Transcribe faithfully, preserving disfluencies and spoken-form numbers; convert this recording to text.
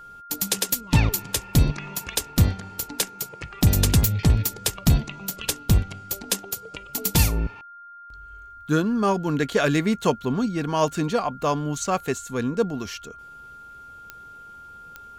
Dün Mahbun'daki Alevi toplumu yirmi altıncı Abdalmusa Festivali'nde buluştu.